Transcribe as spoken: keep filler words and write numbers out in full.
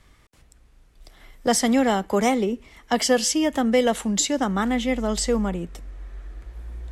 La senyora Corelli exercia també la funció de mànager del seu marit.